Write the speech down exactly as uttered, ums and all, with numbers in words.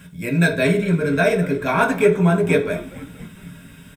என்ன தைரியம் இருந்தா எனக்கு காது கேட்குமான்னு கேட்பேன்.